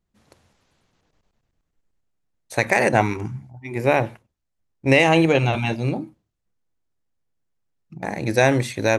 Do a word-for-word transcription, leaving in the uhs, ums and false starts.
Sakarya'dan mı? Güzel. Ne hangi bölümden mezundun? Ha, güzelmiş güzel